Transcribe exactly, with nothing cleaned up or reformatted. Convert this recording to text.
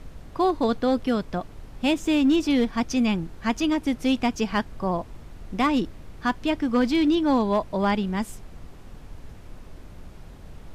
広報東京都へいせいにじゅうはちねんはちがつついたち発行だいはっぴゃくごじゅうにごうを終わります。